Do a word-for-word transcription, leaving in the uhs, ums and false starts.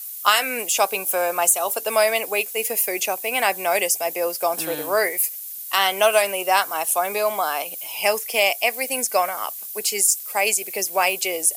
I'm shopping for myself at the moment weekly for food shopping, and I've noticed my bill's gone through mm. the roof. And not only that, my phone bill, my healthcare, everything's gone up, which is crazy because wages